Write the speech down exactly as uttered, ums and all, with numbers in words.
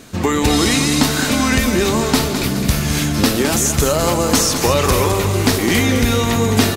Былых времен не осталось порой имен.